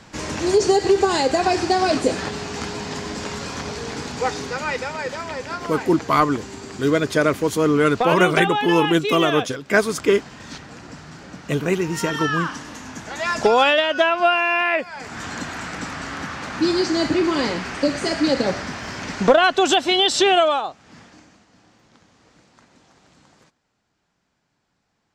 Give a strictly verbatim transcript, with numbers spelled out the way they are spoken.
Нижняя прямая, давайте, давайте. Давай, давай, давай, давай. Fue culpable. Lo iban a echar al foso de los leones. Pobre rey, no pudo dormir toda la noche. El caso es que el rey le dice algo muy... Коля, давай! Финишная прямая, сто пятьдесят метров. Брат уже финишировал.